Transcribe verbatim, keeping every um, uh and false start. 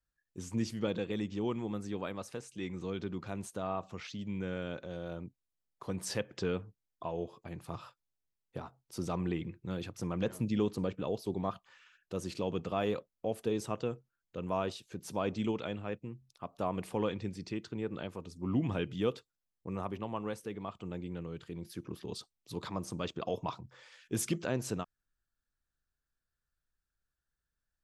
Es ist nicht wie bei der Religion, wo man sich auf irgendwas festlegen sollte. Du kannst da verschiedene äh, Konzepte auch einfach ja, zusammenlegen. Ne? Ich habe es in meinem letzten ja. Deload zum Beispiel auch so gemacht, dass ich glaube drei Off-Days hatte. Dann war ich für zwei Deload-Einheiten, habe da mit voller Intensität trainiert und einfach das Volumen halbiert. Und dann habe ich nochmal einen Rest-Day gemacht und dann ging der neue Trainingszyklus los. So kann man es zum Beispiel auch machen. Es gibt ein Szenario,